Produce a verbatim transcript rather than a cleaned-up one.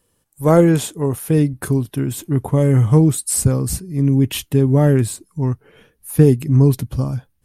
Virus or phage cultures require host cells in which the virus or phage multiply.